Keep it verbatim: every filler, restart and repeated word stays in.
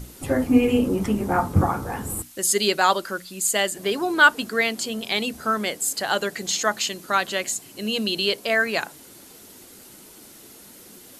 to our community and you think about progress. The city of Albuquerque says they will not be granting any permits to other construction projects in the immediate area.